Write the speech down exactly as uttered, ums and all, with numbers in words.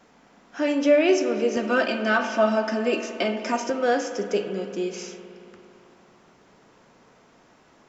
Her injuries were visible enough for her colleagues and customers to take notice.